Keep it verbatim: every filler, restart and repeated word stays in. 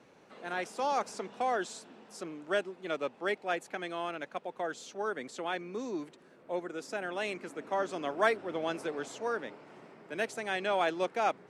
And I saw some cars, some red, you know, the brake lights coming on and a couple cars swerving. So I moved over to the center lane because the cars on the right were the ones that were swerving. The next thing I know, I look up